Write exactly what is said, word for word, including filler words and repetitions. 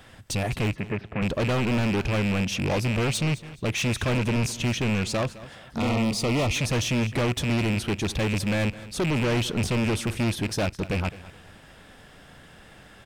decades at this point. I don't remember a time when she wasn't personally. Like, she's kind of an institution in herself. Um, so yeah, she says she'd go to meetings with just tables of men. Some were great and some just refused to accept that they had